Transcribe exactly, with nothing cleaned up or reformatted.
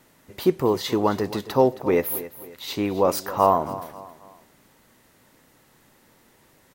The people she wanted to talk with, she was calm.